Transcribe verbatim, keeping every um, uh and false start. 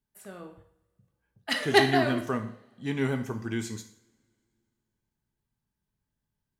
So. Because you knew him from you knew him from producing.